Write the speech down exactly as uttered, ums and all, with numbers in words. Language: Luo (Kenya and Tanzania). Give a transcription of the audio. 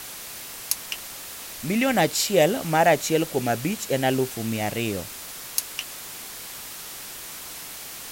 Milion achiel mar achiel kuom abich en alufu mia ariyo.